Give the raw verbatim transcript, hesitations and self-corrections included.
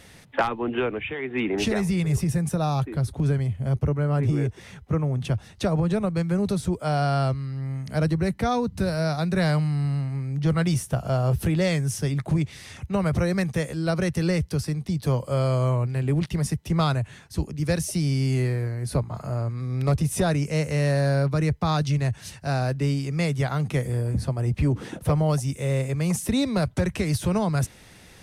Ciao, buongiorno, Ceresini. Ceresini, sì, senza la H, sì. Scusami, eh, problema sì, di questo. pronuncia. Ciao, buongiorno, benvenuto su uh, Radio Blackout. Uh, Andrea è un giornalista uh, freelance, il cui nome probabilmente l'avrete letto, sentito uh, nelle ultime settimane su diversi eh, insomma, um, notiziari e eh, varie pagine uh, dei media, anche eh, insomma dei più famosi e, e mainstream, perché il suo nome